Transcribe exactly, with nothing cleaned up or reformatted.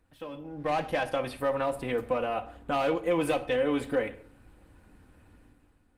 So broadcast obviously for everyone else to hear, but uh, no, it, it was up there. It was great.